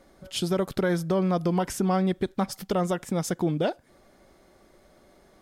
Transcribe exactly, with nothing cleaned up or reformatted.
trzy zero, która jest zdolna do maksymalnie piętnaście transakcji na sekundę.